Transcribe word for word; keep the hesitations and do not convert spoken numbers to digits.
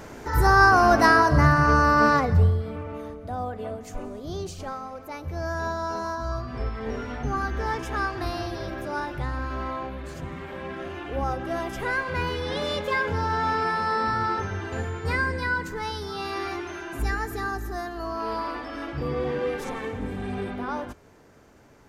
走到哪里都流出一首赞歌，我歌唱每一座高山，我歌唱每一条河，袅袅炊烟，小小村落，路上一道。